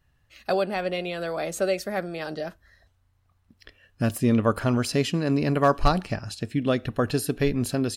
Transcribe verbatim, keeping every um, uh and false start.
I wouldn't have it any other way. So thanks for having me on, Jeff. That's the end of our conversation and the end of our podcast. If you'd like to participate and send us